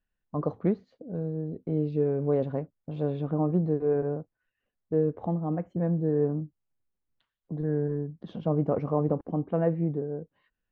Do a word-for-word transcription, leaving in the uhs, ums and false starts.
encore plus, heu et je voyagerai. Je j'aurais envie de de prendre un maximum de de j'ai envie d'en j'aurais envie d'en prendre plein la vue, de